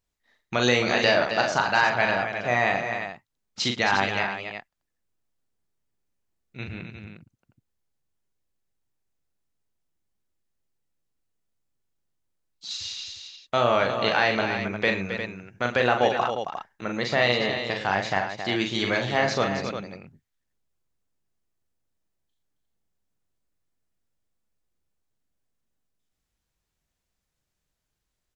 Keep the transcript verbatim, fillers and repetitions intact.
มะเร็งอาจจะรักษาได้ภายในแบบแค่ฉีดยาอย่างเงี้ยอืมอืมเออ เอ ไอ มันมันเป็นมันเป็นระบบอ่ะมันไม่ใช่คล้ายๆ Chat จี พี ที มันแค่ส่วนหนึ่ง